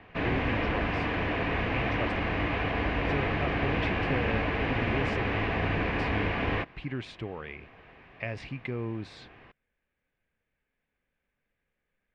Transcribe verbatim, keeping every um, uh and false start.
So uh, I want you to listen to Peter's story as he goes